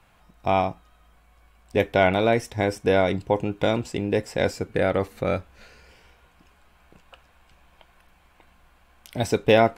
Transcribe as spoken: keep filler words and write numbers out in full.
uh, that analyzed has their important terms index as a pair of uh, as a pair